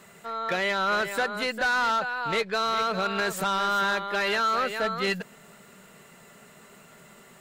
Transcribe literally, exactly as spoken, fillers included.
कया सजदा निगाहन सा कया सजदा